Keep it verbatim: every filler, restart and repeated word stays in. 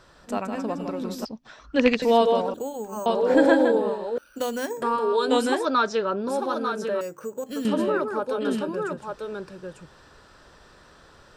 짜랑 해서 만들어줬어. 근데 되게 좋아하더라. 오. 너는? 나 원석은 아직 안 넣어봤는데 그것도 음. 선물로 받으면 음. 선물로 받으면 되게 좋.